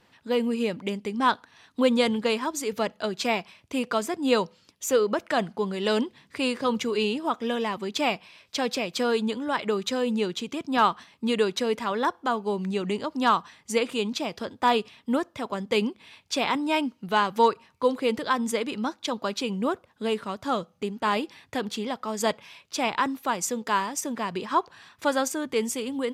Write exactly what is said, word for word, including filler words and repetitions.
gây nguy hiểm đến tính mạng. Nguyên nhân gây hóc dị vật ở trẻ thì có rất nhiều. Sự bất cẩn của người lớn khi không chú ý hoặc lơ là với trẻ, cho trẻ chơi những loại đồ chơi nhiều chi tiết nhỏ như đồ chơi tháo lắp bao gồm nhiều đinh ốc nhỏ dễ khiến trẻ thuận tay, nuốt theo quán tính. Trẻ ăn nhanh và vội cũng khiến thức ăn dễ bị mắc trong quá trình nuốt, gây khó thở, tím tái, thậm chí là co giật. Trẻ ăn phải xương cá, xương gà bị hóc. Phó giáo sư tiến sĩ Nguyễn